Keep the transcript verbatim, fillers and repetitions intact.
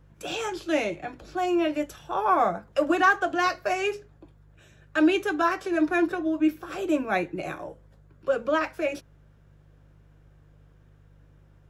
dancing and playing a guitar. Without the blackface, Amitabh Bachchan and Prem Chopra will be fighting right now. But blackface